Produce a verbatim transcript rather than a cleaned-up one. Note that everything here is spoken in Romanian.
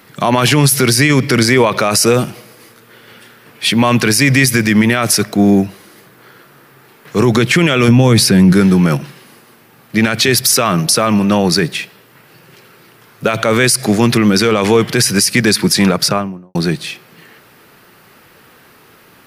Am ajuns târziu, târziu acasă și m-am trezit dis de dimineață cu rugăciunea lui Moise în gândul meu. Din acest psalm, psalmul nouăzeci. Dacă aveți cuvântul Lui Dumnezeu la voi, puteți să deschideți puțin la psalmul nouăzeci.